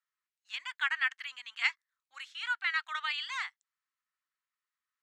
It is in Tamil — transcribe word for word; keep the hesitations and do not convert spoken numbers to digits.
என்ன கடை நடத்துறீங்க நீங்க? ஒரு ஹீரோ பேனா கூடவா இல்ல?